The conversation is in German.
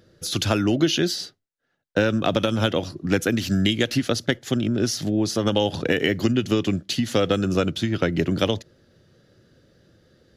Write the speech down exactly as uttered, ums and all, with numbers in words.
es total logisch ist, ähm, aber dann halt auch letztendlich ein Negativaspekt von ihm ist, wo es dann aber auch ergründet wird und tiefer dann in seine Psyche reingeht. Und gerade auch